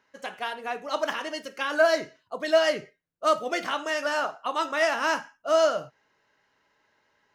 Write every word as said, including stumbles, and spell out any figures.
จะจัดการยังไงคุณเอาปัญหานี้ไปจัดการเลยเอาไปเลยเออผมไม่ทำแม่งแล้วเอามั่งไหมอะฮะเออ